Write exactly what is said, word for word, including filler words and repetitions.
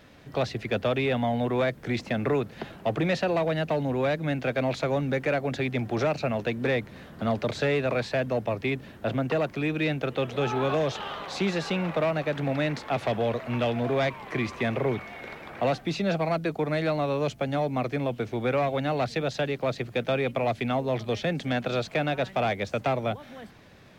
Classificatori amb el noruec Christian Ruud. El primer set l'ha guanyat el noruec, mentre que en el segon Becker ha aconseguit imposar-se en el take-break. En el tercer i darrer set del partit es manté l'equilibri entre tots dos jugadors. sis a cinc, però, en aquests moments a favor del noruec Christian Ruud. A les piscines Bernat de Cornell, el nedador espanyol Martín López Ubero ha guanyat la seva sèrie classificatòria per a la final dels dos-cents metres esquena que es farà aquesta tarda.